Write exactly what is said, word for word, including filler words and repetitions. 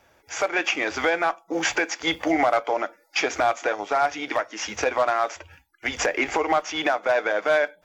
Srdečně zve na ústecký půlmaraton šestnáctého září dva tisíce dvanáct. Více informací na w w w